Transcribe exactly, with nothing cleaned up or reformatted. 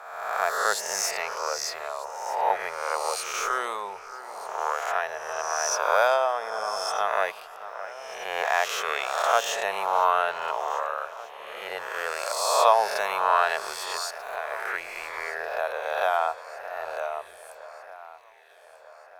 My first instinct was, you know, hoping that it wasn't true, or trying to minimize it. Well, you know, it's not like he actually touched anyone, or he didn't really assault anyone. It was just kind of creepy, weird, da da da. And, um,